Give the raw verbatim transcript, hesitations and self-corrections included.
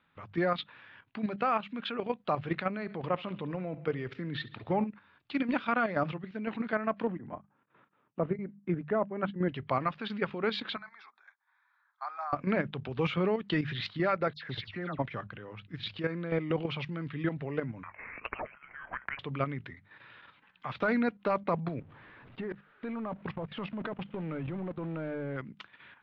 Δημοκρατίας, που μετά, ας πούμε, ξέρω εγώ, τα βρήκανε, υπογράψαν τον νόμο περί ευθύνης υπουργών και είναι μια χαρά οι άνθρωποι και δεν έχουν κανένα πρόβλημα. Δηλαδή, ειδικά από ένα σημείο και πάνω, αυτές οι διαφορές εξανεμίζονται. Αλλά ναι, το ποδόσφαιρο και η θρησκεία, εντάξει, η θρησκεία είναι ακόμα πιο ακραίος. Η θρησκεία είναι λόγος, ας πούμε, εμφυλίων πολέμων στον πλανήτη. Αυτά είναι τα ταμπού. Και θέλω να προσπαθήσω, ας πούμε, κάπως τον γιο μου να τον, ε,